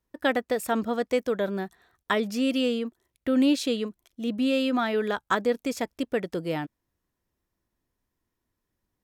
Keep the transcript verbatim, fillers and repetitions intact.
കള്ളക്കടത്ത് സംഭവത്തെ തുടർന്ന് അൾജീരിയയും ടുണീഷ്യയും ലിബിയയുമായുള്ള അതിർത്തി ശക്തിപ്പെടുത്തുകയാണ്.